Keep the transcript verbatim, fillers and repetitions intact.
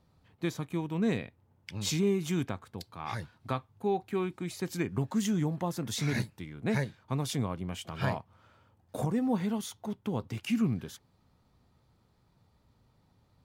で先ほどね、市営住宅とか、はい、学校教育施設で ろくじゅうよんパーセント 占めるっていうね、はいはい、話がありましたが、はい、これも減らすことはできるんですか？